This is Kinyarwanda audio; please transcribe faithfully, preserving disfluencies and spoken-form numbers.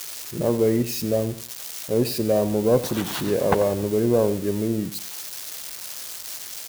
n'abayisilamu. Abayisilamu bakurikiye abantu bari bahungiye muri Egypt